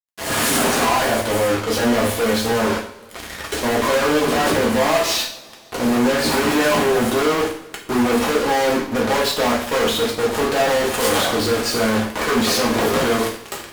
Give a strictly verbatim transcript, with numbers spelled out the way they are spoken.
That's how I have to learn, because I'm not a finished learner. So I'll put everything back in the box. In the next video we will do, we will put on the buttstock first. So we'll put that on first, because that's uh, pretty simple to do.